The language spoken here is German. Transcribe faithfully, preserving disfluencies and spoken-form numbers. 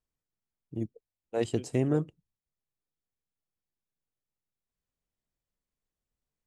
Über gleiche Themen.